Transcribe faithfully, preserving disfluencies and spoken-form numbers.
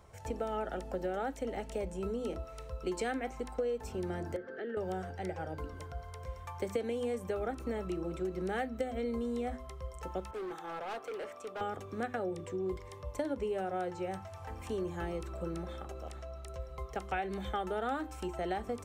اختبار القدرات الأكاديمية لجامعة الكويت في مادة اللغة العربية. تتميز دورتنا بوجود مادة علمية تغطي مهارات الاختبار مع وجود تغذية راجعة في نهاية كل محاضرة. تقع المحاضرات في ثلاثة